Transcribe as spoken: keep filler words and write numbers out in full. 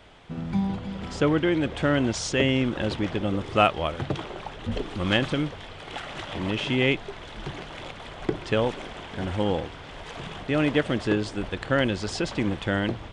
So we're doing the turn the same as we did on the flat water. Momentum, initiate, tilt, and hold. The only difference is that the current is assisting the turn